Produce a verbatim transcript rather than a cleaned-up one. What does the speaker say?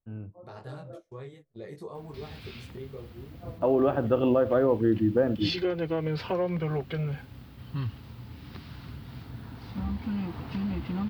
امم. بعدها بشويه لقيته اول واحد في الستريم موجود. اول واحد داخل لايف، ايوه بي- بيبان 이 بي 시간에 가면 사람 별로 없겠네. 음. 사람 편이 그쯤에 지난